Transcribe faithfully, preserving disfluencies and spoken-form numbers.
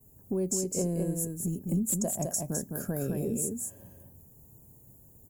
which, which is, is the Insta expert craze.